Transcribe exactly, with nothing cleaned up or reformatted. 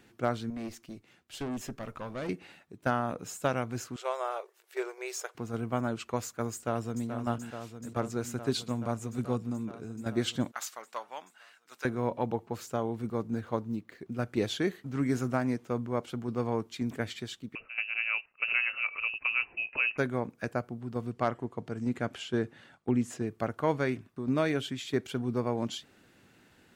plaży miejskiej przy ulicy Parkowej. Ta stara, wysłużona, w wielu miejscach pozarywana już kostka została zamieniona bardzo estetyczną, bardzo wygodną nawierzchnią asfaltową. Do tego obok powstał wygodny chodnik dla pieszych. Drugie zadanie to była przebudowa odcinka ścieżki tego etapu budowy Parku Kopernika przy ulicy Parkowej. No i oczywiście przebudowa łącznika